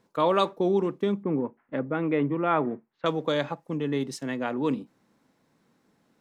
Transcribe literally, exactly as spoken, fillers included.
Kaolack ko wuro tengtungo e bange njulaagu sabu ko e hakkunde leydi Sénégal woni